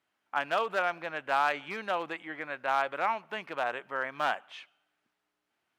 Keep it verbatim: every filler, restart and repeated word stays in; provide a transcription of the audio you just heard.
I know that I'm going to die. You know that you're going to die, but I don't think about it very much.